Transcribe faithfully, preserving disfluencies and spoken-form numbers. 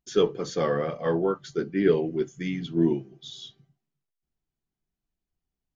Silpasara are works that deal with these rules.